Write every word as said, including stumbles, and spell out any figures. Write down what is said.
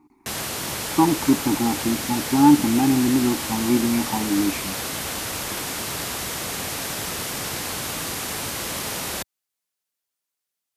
Strong cryptography can prevent a man in the middle from reading a conversation.